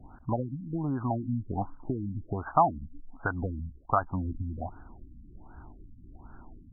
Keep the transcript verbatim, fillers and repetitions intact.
"But I don't believe my uncle stayed before home," said Betty, striking with her brush.